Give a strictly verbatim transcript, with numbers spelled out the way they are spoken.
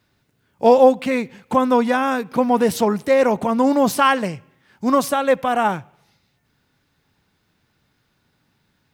O, o que cuando ya como de soltero, cuando uno sale, uno sale para